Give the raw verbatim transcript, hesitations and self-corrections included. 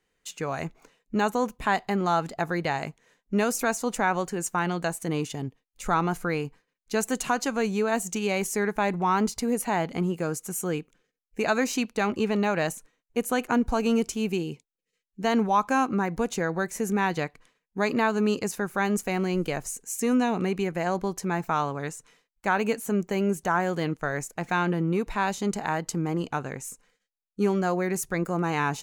joy. Nuzzled, pet, and loved every day. No stressful travel to his final destination. Trauma-free. Just a touch of a U S D A-certified wand to his head and he goes to sleep. The other sheep don't even notice. It's like unplugging a T V. Then Waka, my butcher, works his magic. Right now the meat is for friends, family, and gifts. Soon, though, it may be available to my followers. Gotta get some things dialed in first. I found a new passion to add to many others. You'll know where to sprinkle my ashes.